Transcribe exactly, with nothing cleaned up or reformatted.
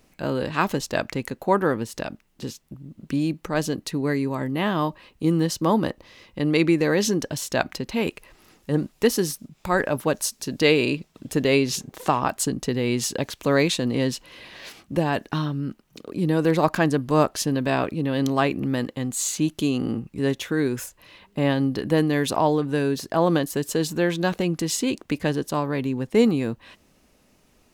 a half a step, take a quarter of a step. Just be present to where you are now in this moment. And maybe there isn't a step to take. And this is part of what's today, today's thoughts and today's exploration is that, um, you know, there's all kinds of books and about, you know, enlightenment and seeking the truth. And then there's all of those elements that says there's nothing to seek because it's already within you.